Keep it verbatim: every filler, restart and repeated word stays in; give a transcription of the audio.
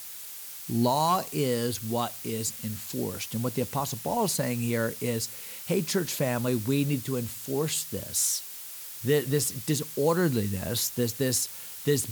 Law is what is enforced. And what the Apostle Paul is saying here is, hey, church family, we need to enforce this. This, this disorderliness, this, this, this